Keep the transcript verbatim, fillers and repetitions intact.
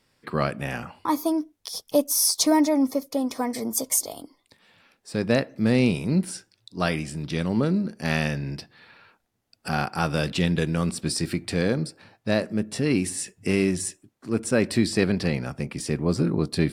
right now? I think it's two hundred fifteen, two hundred sixteen. So that means, ladies and gentlemen, and uh, other gender non-specific terms, that Matisse is, let's say, two seventeen, I think you said, was it? Or two